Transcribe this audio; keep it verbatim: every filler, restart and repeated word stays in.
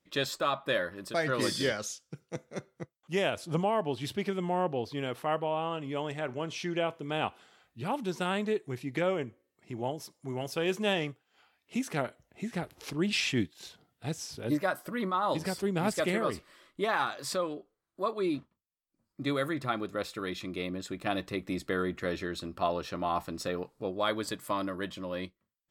Just stop there. It's a Thank trilogy. You, yes. Yes, the marbles. You speak of the marbles. You know, Fireball Island, you only had one shoot out the mouth. Y'all designed it. If you go and he won't, we won't say his name. He's got he's got three shoots. That's, that's he's got three mouths. He's got three mouths. That's scary. Three yeah. So what we do every time with Restoration Game is we kind of take these buried treasures and polish them off and say, well, why was it fun originally?